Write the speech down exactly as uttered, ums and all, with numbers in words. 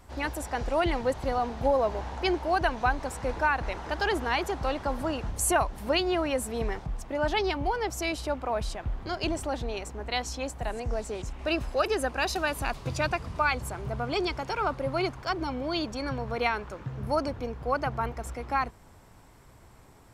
Сняться с контрольным выстрелом в голову, пин-кодом банковской карты, который знаете только вы. Все, вы неуязвимы. С приложением Mono все еще проще. Ну или сложнее, смотря с чьей стороны глазеть. При входе запрашивается отпечаток пальца, добавление которого приводит к одному единому варианту – вводу пин-кода банковской карты.